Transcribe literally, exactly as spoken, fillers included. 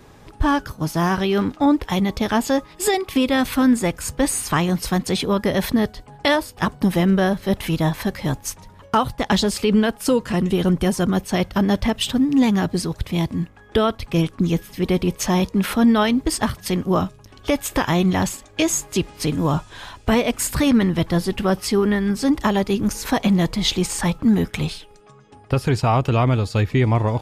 Park Rosarium und eine Terrasse sind wieder von sechs bis zweiundzwanzig Uhr geöffnet. Erst ab November wird wieder verkürzt. Auch der Aschersliebener Zoo kann während der Sommerzeit anderthalb Stunden länger besucht werden. Dort gelten jetzt wieder die Zeiten von neun bis achtzehn Uhr. Letzter Einlass ist siebzehn Uhr. Bei extremen Wettersituationen sind allerdings veränderte Schließzeiten möglich. تسري ساعات العمل الصيفية مرة